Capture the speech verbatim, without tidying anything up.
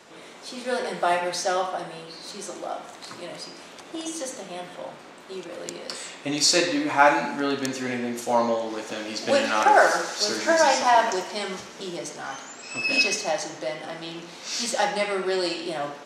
She's really, and by herself, I mean, she's a love. You know, she, he's just a handful. He really is. And you said you hadn't really been through anything formal with him. He's been with in and out her, of surgeries. With her, I have. With him, he has not. Okay. He just hasn't been. I mean, he's. I've never really, you know.